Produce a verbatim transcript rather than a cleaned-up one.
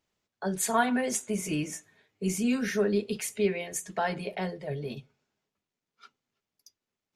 Alzheimer's disease is usually experienced by the elderly.